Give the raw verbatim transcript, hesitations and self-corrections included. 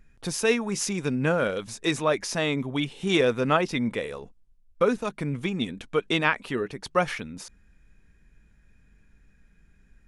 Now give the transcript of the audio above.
To say we see the nerves is like saying we hear the nightingale. Both are convenient but inaccurate expressions.